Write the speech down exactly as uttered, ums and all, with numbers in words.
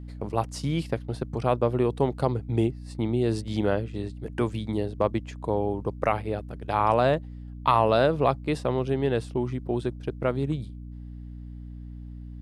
vlacích, tak jsme se pořád bavili o tom, kam my s nimi jezdíme, že jezdíme do Vídně s babičkou, do Prahy a tak dále, ale vlaky samozřejmě neslouží pouze k přepravě lidí.